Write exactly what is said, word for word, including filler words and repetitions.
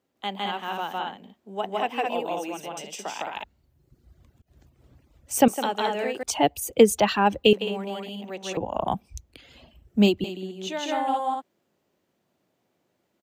and have, have fun. What, what have, have you always wanted, wanted to try? try? Some, Some other, other tips is to have a, a morning, morning ritual. Maybe, Maybe journal,